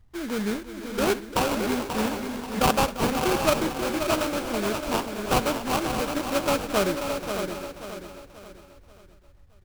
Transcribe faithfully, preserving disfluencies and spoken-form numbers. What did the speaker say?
গুলি S I B E দাবার আন্তর্জাতিক পরিচালনা সংস্থা তাদের নাম দেখে প্রকাশ করে।